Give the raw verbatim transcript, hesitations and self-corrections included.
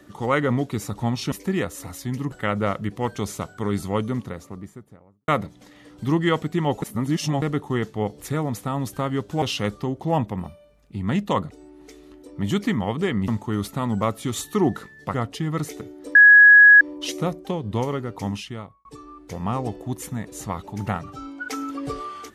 Kolega muke sa komšijom, strija sasvim drug. Kada bi počeo sa proizvodnjom, tresla bi se cela zgrada. Drugi opet ima oko stanzišmo tebe koji je po celom stanu stavio plošeto u klompama. Ima i toga. Međutim, ovde je Milan koji je u stanu bacio strug, pa drugačije vrste. Šta to, dovrega komšija, pomalo kucne svakog dana?